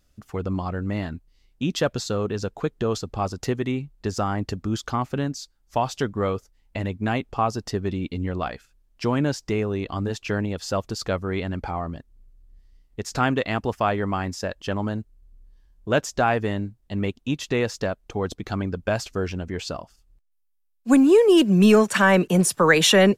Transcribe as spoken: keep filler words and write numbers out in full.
for the modern man. Each episode is a quick dose of positivity designed to boost confidence, foster growth, and ignite positivity in your life. Join us daily on this journey of self-discovery and empowerment. It's time to amplify your mindset, gentlemen. Let's dive in and make each day a step towards becoming the best version of yourself. When you need mealtime inspiration,